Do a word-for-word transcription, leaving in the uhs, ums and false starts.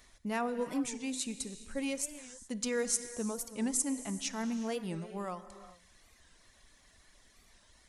Now I will introduce you to the prettiest, the dearest, the most innocent and charming lady in the world.